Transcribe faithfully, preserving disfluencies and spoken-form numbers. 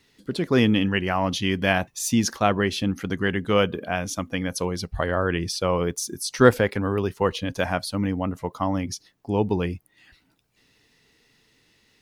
particularly in, in radiology, that sees collaboration for the greater good as something that's always a priority. So it's it's terrific, and we're really fortunate to have so many wonderful colleagues globally.